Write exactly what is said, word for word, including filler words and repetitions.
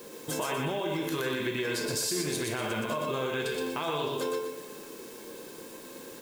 Find more ukulele videos as soon as we have them uploaded. I will